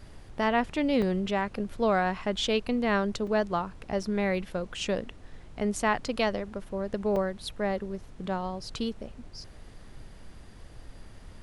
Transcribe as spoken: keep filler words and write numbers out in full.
That afternoon Jack and Flora had shaken down to wedlock as married folk should, and sat together before the board spread with the doll's tea things.